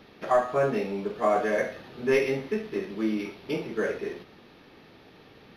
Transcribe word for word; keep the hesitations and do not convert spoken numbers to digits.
are funding the project, they insisted we integrate it.